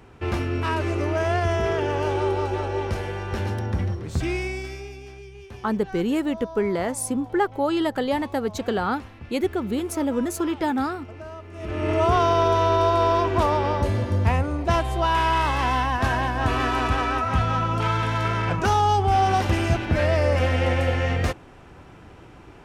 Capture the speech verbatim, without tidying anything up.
அந்த பெரிய வீட்டு பிள்ளை சிம்பிளா கோயில கல்யாணத்தை வச்சுக்கலாம், எதுக்கு வீண் செலவுன்னு சொல்லிட்டானா?